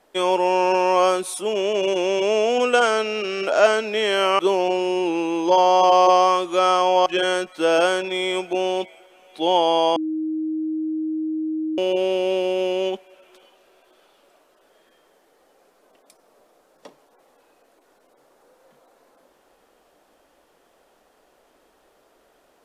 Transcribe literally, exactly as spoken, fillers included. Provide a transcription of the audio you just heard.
رسولا أن اعبدوا الله واجتنبوا الطاغوت